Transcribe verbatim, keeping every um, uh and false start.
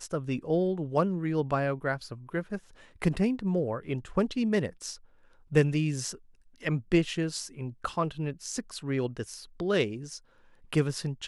of the old one-reel biographs of Griffith contained more in twenty minutes than these ambitious, incontinent six-reel displays give us in